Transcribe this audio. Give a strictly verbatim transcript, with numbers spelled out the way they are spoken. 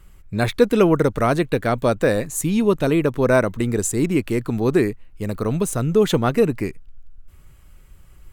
நஷ்டத்துல ஓடுற பிராஜக்ட்ட காப்பாத்த சிஈஓ தலையிடப் போறார் அப்படிங்கற செய்திய கேக்கும்போது எனக்கு ரொம்ப சந்தோஷமாக இருக்கு.